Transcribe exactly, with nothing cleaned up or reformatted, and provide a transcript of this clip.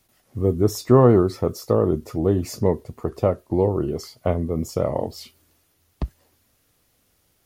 The destroyers had started to lay smoke to protect "Glorious" and themselves.